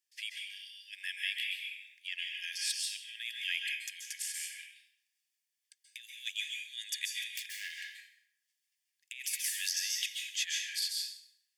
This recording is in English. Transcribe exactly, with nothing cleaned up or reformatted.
people and then making, you know, this what they like and talk to food. You know, what you want to do from Instagram is that you choose